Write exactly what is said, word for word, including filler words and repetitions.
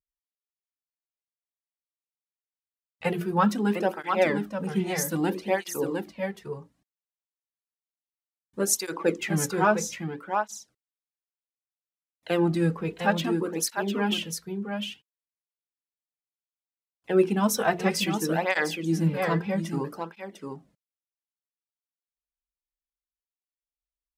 And if we want to lift up our hair, we can use the lift hair tool. The lift hair tool. Let's do a quick trim across. Do a quick trim across. And we'll do a quick touch up with the screen brush. With the screen brush. And we can also add texture to the hair using the clump hair tool. Clump hair tool.